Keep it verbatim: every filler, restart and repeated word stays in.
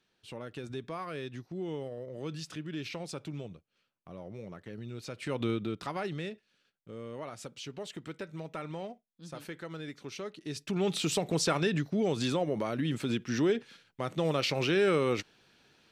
sur la caisse départ et du coup, on, on redistribue les chances à tout le monde. Alors bon, on a quand même une ossature de, de travail, mais euh, voilà, ça, je pense que peut-être mentalement, mm-hmm. ça fait comme un électrochoc et tout le monde se sent concerné du coup en se disant bon bah lui il me faisait plus jouer, maintenant on a changé. Euh, je...